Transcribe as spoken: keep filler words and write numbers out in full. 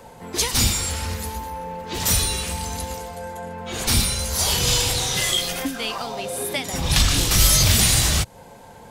They always said I